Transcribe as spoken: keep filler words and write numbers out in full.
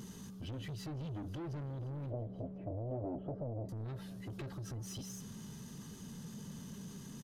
Je suis saisi de deux amendements identiques, numéro soixante-dix-neuf et quatre cent six.